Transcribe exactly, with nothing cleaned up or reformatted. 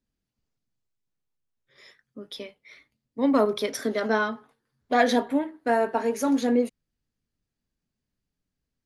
OK. Bon, bah, OK, très bien. Bah bah, Japon, bah, par exemple, jamais vu